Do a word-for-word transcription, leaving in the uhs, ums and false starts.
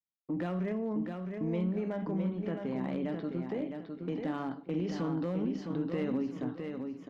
Gaur egun, mendi mankomunitatea eratu dute eta Elizondon dute egoitza.